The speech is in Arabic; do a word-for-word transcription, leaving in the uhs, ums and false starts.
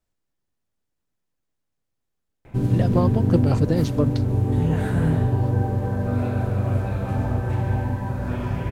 لا، ما ممكن ما اخدهاش برضه.